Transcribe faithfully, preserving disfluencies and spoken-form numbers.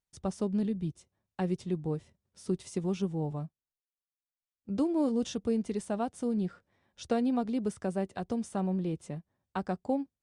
способны любить, а ведь любовь – суть всего живого. Думаю, лучше поинтересоваться у них, что они могли бы сказать о том самом лете, о каком